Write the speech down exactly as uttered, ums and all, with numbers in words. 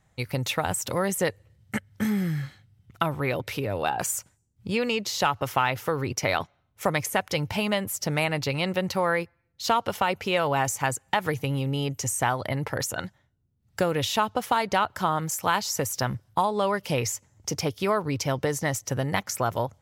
you can trust, or is it a real P O S? You need Shopify for retail. From accepting payments to managing inventory, Shopify P O S has everything you need to sell in person. Go to shopify.com slash system, all lowercase, to take your retail business to the next level